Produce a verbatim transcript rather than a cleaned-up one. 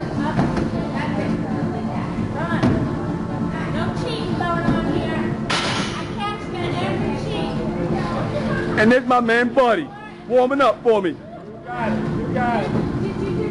And there's my man Buddy warming up for me. You got it. You got it.